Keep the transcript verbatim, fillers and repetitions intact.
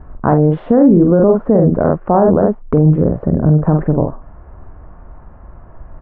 I assure you little sins are far less dangerous and uncomfortable.